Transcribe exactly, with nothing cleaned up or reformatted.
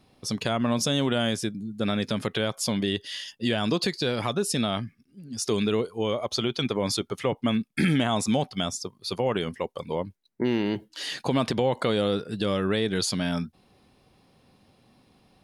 som Cameron. Sen gjorde han ju den här nittonhundrafyrtioett som vi ju ändå tyckte hade sina stunder och, och absolut inte var en superflopp, men med hans mått mest så, så var det ju en flopp ändå. Mm. Kommer han tillbaka och gör, gör Raiders som är en